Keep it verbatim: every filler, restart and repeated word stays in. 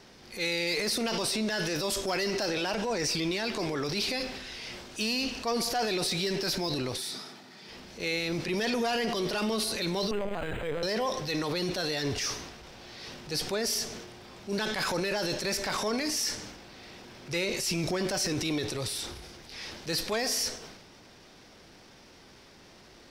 Eh, es una cocina de dos cuarenta de largo, es lineal como lo dije, y consta de los siguientes módulos. Eh, en primer lugar encontramos el módulo fregadero de noventa de ancho. Después una cajonera de tres cajones de cincuenta centímetros. Después